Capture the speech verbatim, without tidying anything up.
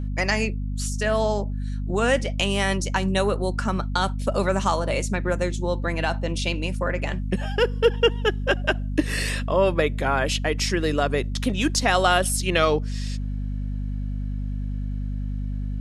And I still would, and I know it will come up over the holidays. My brothers will bring it up and shame me for it again. Oh my gosh, I truly love it. Can you tell us, you know,